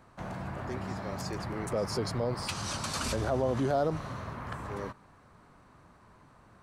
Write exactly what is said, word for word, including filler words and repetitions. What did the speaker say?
I think he's about six months. About six months. And how long have you had him?